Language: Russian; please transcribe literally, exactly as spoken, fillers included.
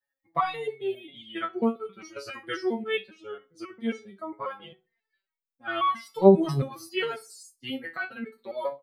компаниями и работают уже за рубежом, эти же зарубежные компании. Что можно вот сделать с теми кадрами, кто